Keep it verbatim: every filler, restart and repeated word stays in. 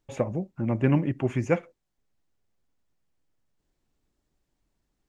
cerveau, un adénome hypophysaire.